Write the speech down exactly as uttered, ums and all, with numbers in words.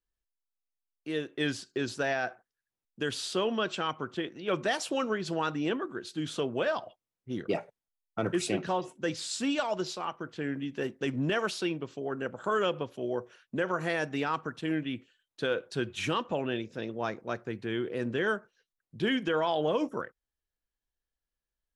is, is, is that there's so much opportunity. You know, that's one reason why the immigrants do so well here. Yeah, one hundred percent. It's because they see all this opportunity that they've never seen before, never heard of before, never had the opportunity to, to jump on anything like, like they do. And they're, dude, they're all over it.